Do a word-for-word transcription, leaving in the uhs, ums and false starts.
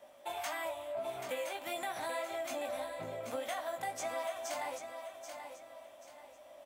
तेरे बिना हाल मेरा बुरा होता जाए जाए